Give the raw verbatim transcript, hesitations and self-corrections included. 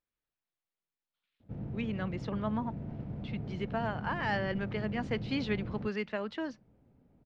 Oui, non, mais sur le moment, tu te disais pas: «Ah, elle me plairait bien cette fille, je vais lui proposer de faire autre chose»?